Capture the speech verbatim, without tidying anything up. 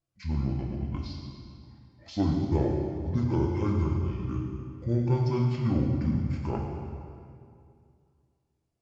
のようなものです。細い管を腕から体内に入れ、抗がん剤治療を受ける期間、